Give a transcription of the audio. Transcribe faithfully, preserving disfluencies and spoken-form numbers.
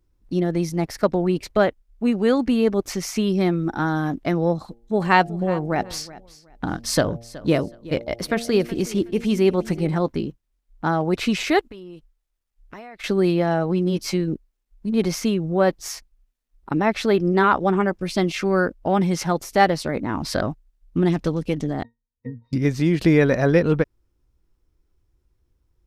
you know, these next couple weeks, but we will be able to see him, uh, and we'll we'll have we'll more have reps. More reps. Uh, so, so yeah, yeah, especially if is he if he's able to get healthy, uh, which he should be. I actually uh, we need to we need to see what's. I'm actually not one hundred percent sure on his health status right now, so I'm gonna have to look into that. It's usually a, a little bit